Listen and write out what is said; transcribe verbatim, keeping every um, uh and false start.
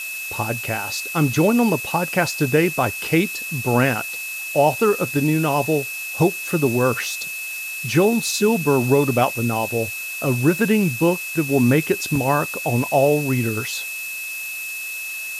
podcast. I'm joined on the podcast today by Kate Brandt, author of the new novel, Hope for the Worst. Joel Silber wrote about the novel, a riveting book that will make its mark on all readers.